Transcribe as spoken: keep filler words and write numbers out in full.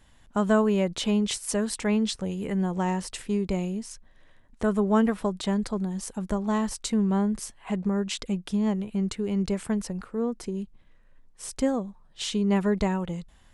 although he had changed so strangely in the last few days, though the wonderful gentleness of the last two months had merged again into indifference and cruelty, still she never doubted.